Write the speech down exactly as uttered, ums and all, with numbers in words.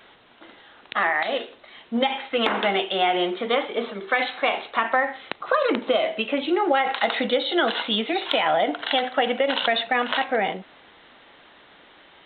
All right. Next thing I'm going to add into this is some fresh cracked pepper, quite a bit, because you know what? A traditional Caesar salad has quite a bit of fresh ground pepper in.